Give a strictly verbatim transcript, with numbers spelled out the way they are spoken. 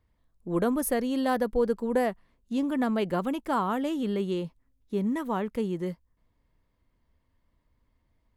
உடம்பு சரியில்லாதபோது கூட இங்கு நம்மை கவனிக்க ஆளே இல்லையே, என்ன வாழ்க்கை இது!